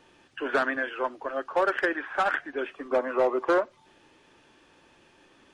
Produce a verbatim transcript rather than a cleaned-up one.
تو زمین اجرا میکنه و کار خیلی سختی داشتیم در این رابطه.